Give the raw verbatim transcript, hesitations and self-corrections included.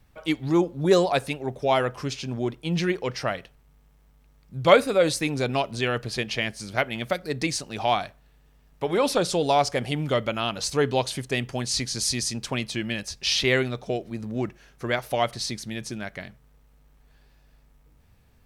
it will, I think, require a Christian Wood injury or trade. Both of those things are not zero percent chances of happening. In fact, they're decently high. But we also saw last game him go bananas. Three blocks, fifteen point six assists in twenty-two minutes, sharing the court with Wood for about five to six minutes in that game.